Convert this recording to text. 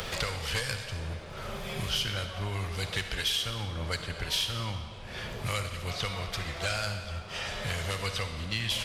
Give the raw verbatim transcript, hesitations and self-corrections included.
está o veto, o senador vai ter pressão, não vai ter pressão, na hora de votar uma autoridade, é, vai votar um ministro.